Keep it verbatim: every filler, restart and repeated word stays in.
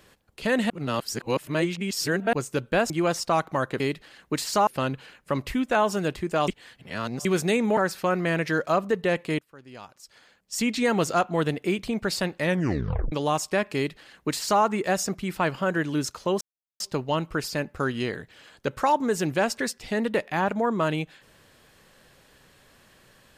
Ken Hednofsik was the best U S stock market aid, which saw fund from two thousand to two thousand, and he was named Morningstar's Fund Manager of the Decade for the odds. C G M was up more than eighteen percent annually in the last decade, which saw the S and P five hundred lose close to one percent per year. The problem is investors tended to add more money